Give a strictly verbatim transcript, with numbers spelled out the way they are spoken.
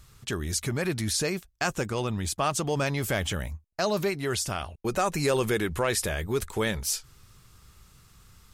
is committed to safe, ethical, and responsible manufacturing. Elevate your style without the elevated price tag with Quince.